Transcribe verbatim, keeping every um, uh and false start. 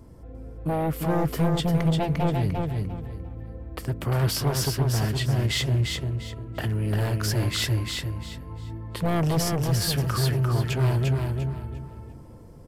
Our full attention can be given to the process of imagination and relaxation. Do not listen to this recording all drama.